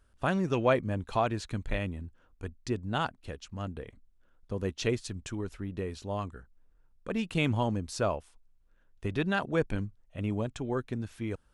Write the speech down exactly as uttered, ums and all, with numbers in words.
Finally the white men caught his companion, but did not catch Monday, though they chased him two or three days longer. But he came home himself. They did not whip him, and he went to work in the field.